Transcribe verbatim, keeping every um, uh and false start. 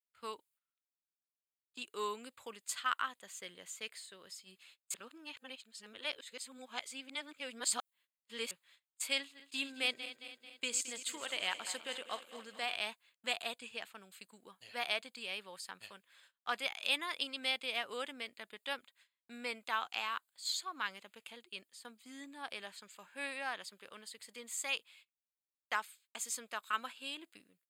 på de unge proletarer, der sælger sex, så at sige, til de mænd, hvis natur det er, og så bliver det oprullet, hvad er, hvad er det her for nogle figurer? Ja. Hvad er det, de er i vores samfund? Ja. Og det ender egentlig med, at det er otte mænd, der bliver dømt, men der er så mange, der bliver kaldt ind som vidner, eller som forhører, eller som bliver undersøgt. Så det er en sag, der, altså, som der rammer hele byen.